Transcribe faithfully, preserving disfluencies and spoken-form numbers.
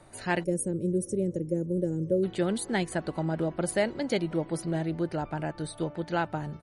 Harga saham industri yang tergabung dalam Dow Jones naik satu koma dua persen menjadi dua puluh sembilan ribu delapan ratus dua puluh delapan.